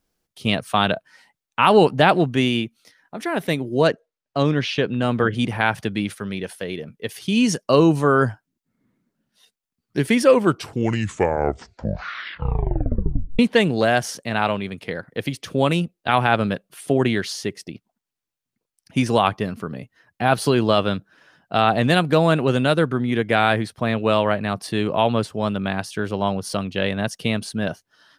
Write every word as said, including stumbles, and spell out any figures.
can't find a, I will, that will be, I'm trying to think what ownership number he'd have to be for me to fade him. If he's over, if he's over twenty-five percent, anything less, and I don't even care. If he's twenty, I'll have him at forty or sixty. He's locked in for me. Absolutely love him. Uh, and then I'm going with another Bermuda guy who's playing well right now too. Almost won the Masters along with Sung Jae, and that's Cam Smith.